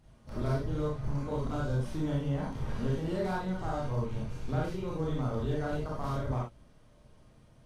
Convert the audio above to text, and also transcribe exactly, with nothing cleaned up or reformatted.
लड़के लोग हमको उतना जस्ती नहीं है, लेकिन ये गाड़ी में पावर बहुत है। लड़की को गोली मारो, ये गाड़ी का पावर है।